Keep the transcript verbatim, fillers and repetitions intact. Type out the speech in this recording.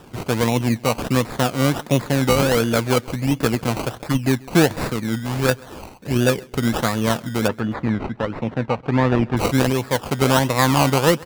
Nous avons donc par neuf cent onze confondant la voie publique avec un circuit de course, nous disait le commissariat de la police municipale. Son comportement avait été signalé aux forces de l'ordre à main de